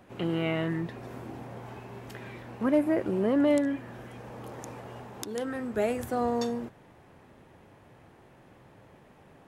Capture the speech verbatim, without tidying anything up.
and what is it? Lemon, lemon basil.